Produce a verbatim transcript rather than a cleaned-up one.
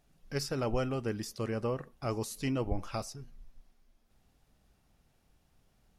Es el abuelo del historiador Agostino von Hassel.